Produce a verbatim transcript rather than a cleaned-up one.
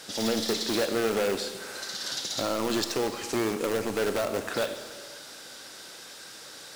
One main tip to get rid of those. Uh, we'll just talk through a little bit about the correct